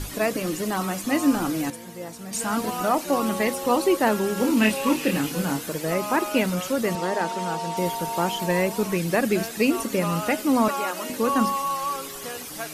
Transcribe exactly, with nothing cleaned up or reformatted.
Raidījums zināmais nezināmajās studijās mēs Sandra Kropa un pēc klausītāju lūgumu mēs turpinām runāt par vēja parkiem, un šodien vairāk runāsim tieši par pašu vēja turbīnu darbības principiem un tehnoloģijām, un, protams,